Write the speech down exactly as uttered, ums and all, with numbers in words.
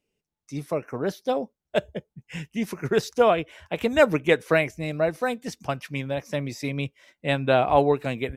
DeForcaristo? DeForcaristo. I, I can never get Frank's name right. Frank, just punch me the next time you see me, and uh, I'll work on getting